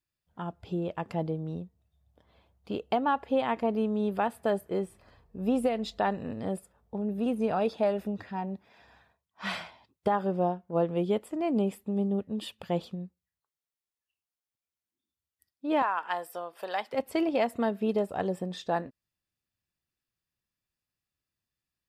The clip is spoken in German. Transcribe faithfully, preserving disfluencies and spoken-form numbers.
A P-Akademie. Die M A P-Akademie, was das ist, wie sie entstanden ist und wie sie euch helfen kann, darüber wollen wir jetzt in den nächsten Minuten sprechen. Ja, also vielleicht erzähle ich erstmal, wie das alles entstanden ist.